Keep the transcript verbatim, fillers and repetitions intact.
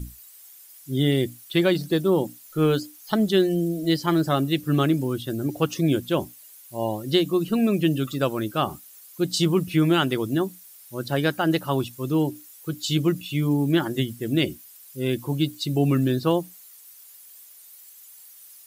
예, 제가 있을 때도 그 삼전에 사는 사람들이 불만이 무엇이었냐면 고충이었죠. 어, 이제 그 혁명전적지다 보니까 그 집을 비우면 안 되거든요. 어, 자기가 딴 데 가고 싶어도 그 집을 비우면 안 되기 때문에, 예, 거기 집 머물면서